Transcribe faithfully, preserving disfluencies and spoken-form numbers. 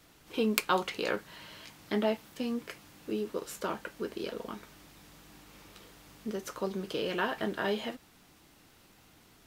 pink out here, and I think we will start with the yellow one. That's called Michaela, and I have